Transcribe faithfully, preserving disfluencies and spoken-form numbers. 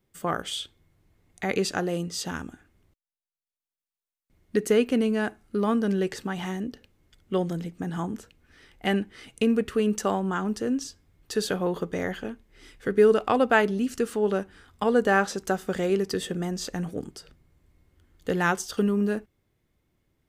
farce. Er is alleen samen. De tekeningen London Licks My Hand, Londen likt mijn hand, en In Between Tall Mountains, Tussen hoge bergen, verbeelden allebei liefdevolle, alledaagse taferelen tussen mens en hond. De laatstgenoemde